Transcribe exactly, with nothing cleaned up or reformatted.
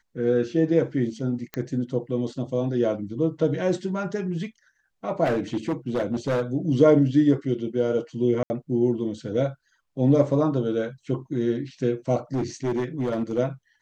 e, şeyde yapıyor, insanın dikkatini toplamasına falan da yardımcı oluyor. Tabii enstrümantal müzik apayrı bir şey. Çok güzel. Mesela bu uzay müziği yapıyordu bir ara Tuluhan Uğurlu mesela. Onlar falan da böyle çok e, işte farklı hisleri uyandıran.